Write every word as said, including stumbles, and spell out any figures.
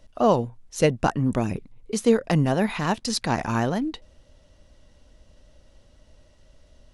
"Oh," said Button-Bright, "is there another half to Sky Island?"